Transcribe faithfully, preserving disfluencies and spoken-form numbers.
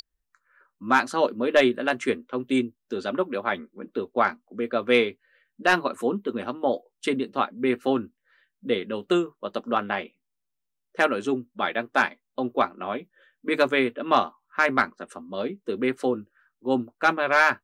Mạng xã hội mới đây đã lan truyền thông tin từ giám đốc điều hành Nguyễn Tử Quảng của bê ca vê đang gọi vốn từ người hâm mộ trên điện thoại Bphone để đầu tư vào tập đoàn này. Theo nội dung bài đăng tải, ông Quảng nói bê ca vê đã mở hai mảng sản phẩm mới từ Bphone gồm camera